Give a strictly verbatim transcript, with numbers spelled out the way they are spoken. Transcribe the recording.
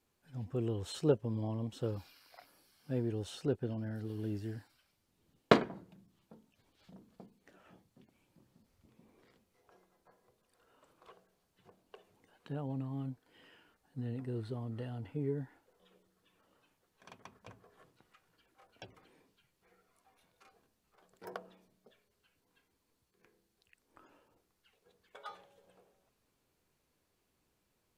I'm going to put a little slip them on them, so maybe it'll slip it on there a little easier. Got that one on, and then it goes on down here.